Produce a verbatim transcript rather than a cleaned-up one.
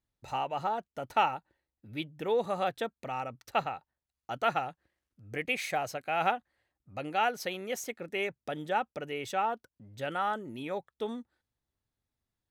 भावः तथा विद्रोहः च प्रारब्धः, अतः ब्रिटिश्शासकाः बङ्गाल्सैन्यस्य कृते पञ्जाब्प्रदेशात् जनान् नियोक्तुं